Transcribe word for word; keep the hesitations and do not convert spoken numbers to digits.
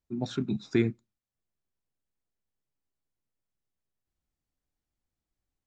المصري بنقطتين.